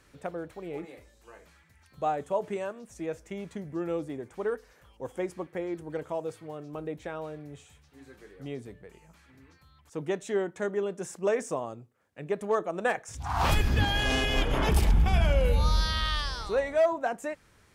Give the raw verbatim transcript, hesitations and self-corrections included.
September twenty-eighth. twenty-eighth, right. By twelve p m C S T to Bruno's either Twitter or Facebook page. We're gonna call this one Monday Challenge Music Video. Music video. Mm-hmm. So get your turbulent displays on and get to work on the next. Wow. So there you go, that's it.